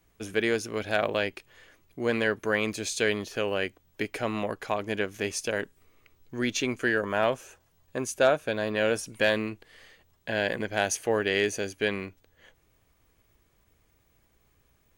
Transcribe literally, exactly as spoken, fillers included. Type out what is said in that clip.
videos about how like when their brains are starting to like become more cognitive, they start reaching for your mouth and stuff. And I noticed Ben uh, in the past four days has been